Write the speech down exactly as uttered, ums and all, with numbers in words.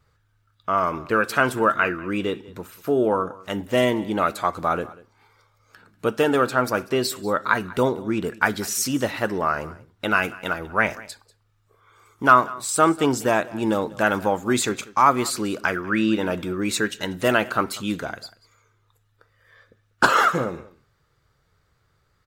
Um, there are times where I read it before and then, you know, I talk about it. But then there are times like this where I don't read it. I just see the headline and I and I rant. Now, some things that, you know, that involve research, obviously I read and I do research and then I come to you guys.